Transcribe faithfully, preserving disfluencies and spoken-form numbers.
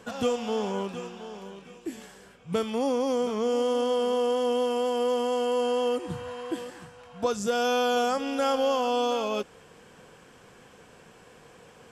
بموت بموت بازم نموت